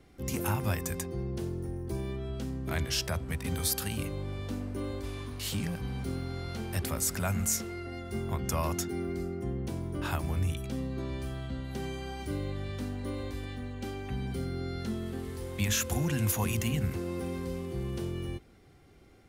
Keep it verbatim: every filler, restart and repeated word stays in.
die arbeitet. Eine Stadt mit Industrie. Hier etwas Glanz und dort Harmonie. Wir sprudeln vor Ideen.